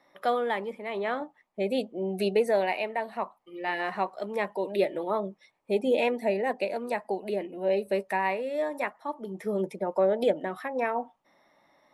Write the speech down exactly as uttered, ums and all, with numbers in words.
Câu là như thế này nhá. Thế thì, ừm, vì bây giờ là em đang học là học âm nhạc cổ điển, đúng không? Thế thì em thấy là cái âm nhạc cổ điển với với cái nhạc pop bình thường thì nó có điểm nào khác nhau?